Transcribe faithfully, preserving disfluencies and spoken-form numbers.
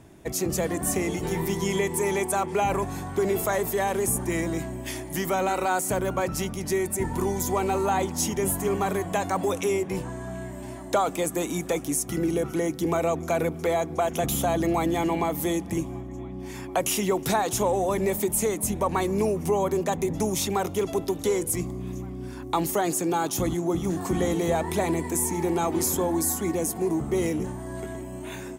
Cinciareteli che vigile tele tablaro twenty-five years stele viva la raza reba jiggy jeti Bruce wanna lie cheat and steal my redaka bo Eddie talk as the ita ki skimile bleki marab karepe akbatla kuhlale ngwanyano maveti a Cleopatra or Nefertiti but my new broad and got the douche markel Portuguese. I'm Frank Sinatra, you were ukulele. I planted the seed and now we saw it sweet as Murubele.